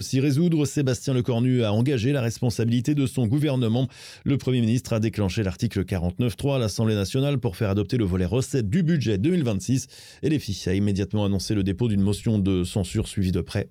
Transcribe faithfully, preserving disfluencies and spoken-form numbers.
S'y résoudre, Sébastien Lecornu a engagé la responsabilité de son gouvernement. Le Premier ministre a déclenché l'article quarante-neuf trois à l'Assemblée nationale pour faire adopter le volet recettes du budget deux mille vingt-six. Et L F I a immédiatement annoncé le dépôt d'une motion de censure suivie de près.